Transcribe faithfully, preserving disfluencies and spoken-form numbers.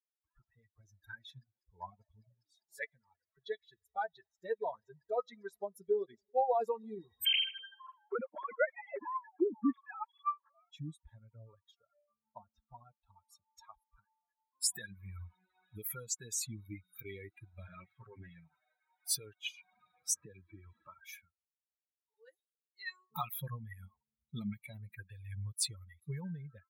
Prepare presentation, polite applause. Second item, projections, budgets, deadlines, and dodging responsibilities. All eyes on you. Choose Panadol Extra. Fights five types of tough pain. Stelvio, the first S U V created by Alfa Romeo. Search Stelvio Passion. Alfa Romeo, la meccanica delle emozioni. We all need that.